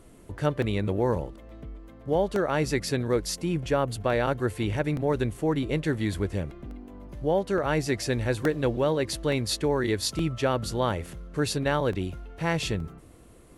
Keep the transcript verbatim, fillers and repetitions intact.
company in the world. Walter Isaacson wrote Steve Jobs' biography, having more than forty interviews with him. Walter Isaacson has written a well-explained story of Steve Jobs' life, personality, passion,